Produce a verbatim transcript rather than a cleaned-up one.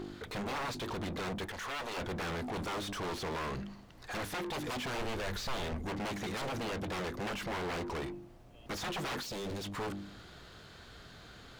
can realistically be done to control the epidemic with those tools alone. An effective H I V vaccine would make the end of the epidemic much more likely. But such a vaccine has proved